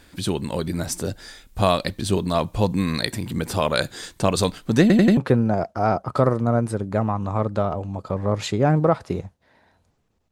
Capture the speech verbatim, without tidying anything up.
episoden og de neste par episodene av podden. Jeg tenker vi tar det, tar det sånn. وده ممكن أقرر أن أنزل الجامعة النهاردة أو ما أقررش يعني براحتي